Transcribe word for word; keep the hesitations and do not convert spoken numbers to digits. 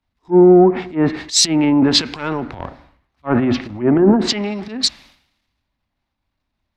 Who is singing the soprano part? Are these women singing this?